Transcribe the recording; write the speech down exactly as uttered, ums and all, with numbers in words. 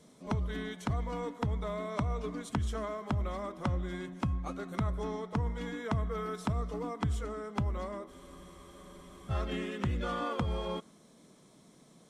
Moti chamakonda alviski chamonatali adekna potomi abe sakwa bishemonat ani nina